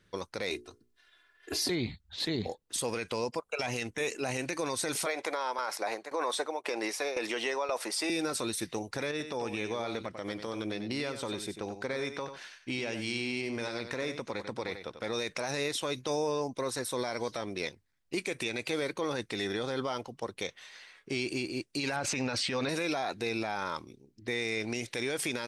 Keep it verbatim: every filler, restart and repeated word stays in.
con los créditos. Sí, sí, O- sobre todo porque la gente, la gente conoce el frente nada más. La gente conoce como quien dice, el yo llego a la oficina, solicito un crédito, o llego al departamento donde me envían, solicito un crédito y allí me dan el crédito por esto, por esto. Pero detrás de eso hay todo un proceso largo también. Y que tiene que ver con los equilibrios del banco, porque, y, y, y y las asignaciones de la, de la, del Ministerio de Finanzas.